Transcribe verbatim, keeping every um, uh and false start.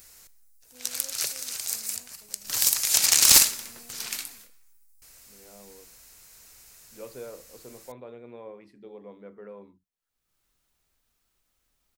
Mira vos. Yo hace, hace unos cuantos años que no visito Colombia, pero